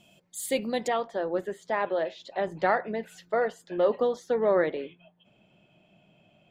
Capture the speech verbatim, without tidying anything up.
Sigma Delta was established as Dartmouth's first local sorority.